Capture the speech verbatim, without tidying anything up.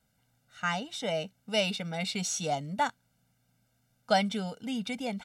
海水为什么是咸的？关注荔枝电台。